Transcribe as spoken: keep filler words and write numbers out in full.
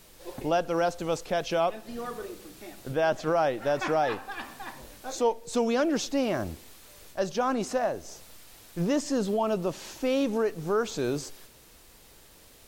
let the rest of us catch up. And deorbiting from camp. That's right, that's right. Okay. So, so we understand, as Johnny says, this is one of the favorite verses